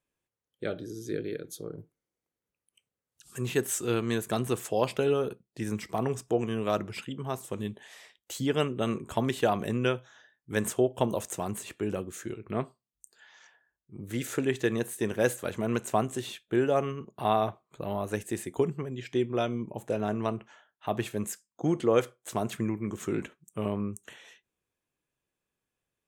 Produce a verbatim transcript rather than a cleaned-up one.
ja, diese Serie erzeugen. Wenn ich jetzt äh, mir das Ganze vorstelle, diesen Spannungsbogen, den du gerade beschrieben hast, von den Tieren, dann komme ich ja am Ende, wenn es hochkommt, auf zwanzig Bilder gefühlt, ne? Wie fülle ich denn jetzt den Rest? Weil ich meine, mit zwanzig Bildern, ah, sagen wir mal sechzig Sekunden, wenn die stehen bleiben auf der Leinwand, habe ich, wenn es gut läuft, zwanzig Minuten gefüllt. Ähm,